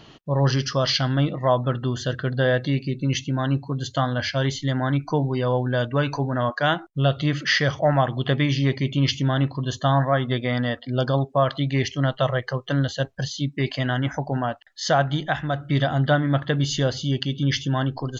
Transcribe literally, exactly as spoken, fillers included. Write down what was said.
ڕۆژی چوارشەممەی ڕابردوو سەرکردایەتیەکی نیشتیمانی کوردستان لە شاری سلێمانی کۆبوویەوە و لە دوای کۆبوونەوەکە لەتیف شێخ عۆمەر گوتەبێژی یەکێتی نیشتیمانی کوردستان ڕای دەگەیەنێت لەگەڵ پارتی گەیشتوونەتە ڕێککەوتن لەسەر پرسی پێکهێنانی حکوومەت. سعدی ئەحمەد پیرە ئەندامی مەکتەبی سیاسی یەکێتی نیشتیمانی کوردستان